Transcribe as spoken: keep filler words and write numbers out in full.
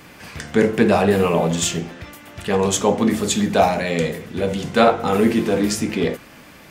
per pedali analogici, che hanno lo scopo di facilitare la vita a noi chitarristi che